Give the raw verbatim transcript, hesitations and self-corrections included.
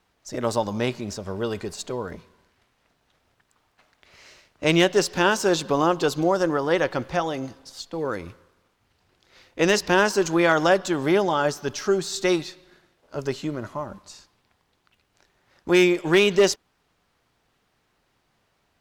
See, it has all the makings of a really good story. And yet this passage, beloved, does more than relate a compelling story. In this passage, we are led to realize the true state of the human heart. We read this